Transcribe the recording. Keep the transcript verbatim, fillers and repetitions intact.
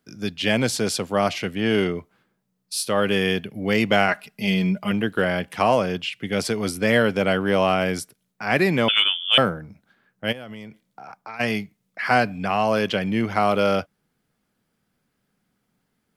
the genesis of Rosh Review started way back in undergrad college, because it was there that I realized I didn't know how to learn, right? I mean, I had knowledge. I knew how to